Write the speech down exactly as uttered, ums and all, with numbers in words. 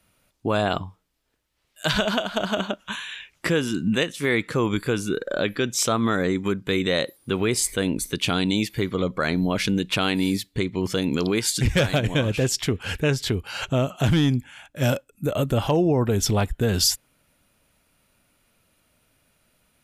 Wow. Because that's very cool, because a good summary would be that the West thinks the Chinese people are brainwashed and the Chinese people think the West is brainwashed. Yeah, yeah, that's true. That's true. Uh, I mean, uh, the, the whole world is like this.